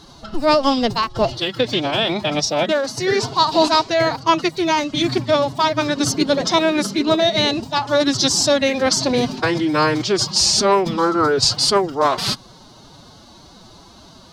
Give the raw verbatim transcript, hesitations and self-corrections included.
Grow on the back road. J fifty-nine, M S X. There are serious potholes out there. On fifty-nine, you could go five under the speed limit, ten under the speed limit, and that road is just so dangerous to me. ninety-nine, just so murderous, so rough.